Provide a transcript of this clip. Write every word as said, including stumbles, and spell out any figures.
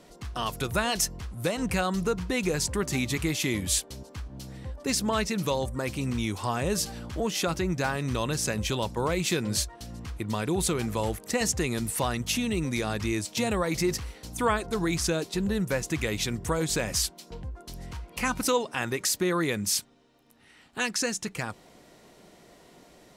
After that, then come the bigger strategic issues. This might involve making new hires or shutting down non-essential operations. It might also involve testing and fine-tuning the ideas generated throughout the research and investigation process. Capital and experience. Access to capital